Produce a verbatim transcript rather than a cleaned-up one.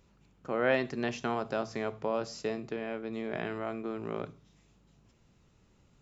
Korea International Hotel Singapore Sian Tuan Avenue and Rangoon Road